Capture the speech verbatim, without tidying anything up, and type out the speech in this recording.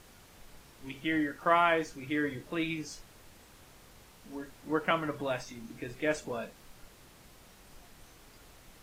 We hear your cries. We hear your pleas. We're, we're coming to bless you because guess what?